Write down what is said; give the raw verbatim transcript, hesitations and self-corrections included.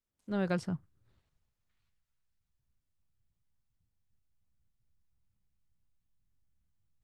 No me calza.